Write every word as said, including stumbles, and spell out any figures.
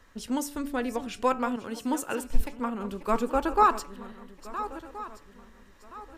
Ich muss fünfmal die Woche Sport machen und ich muss alles perfekt machen und oh Gott, oh Gott, oh Gott.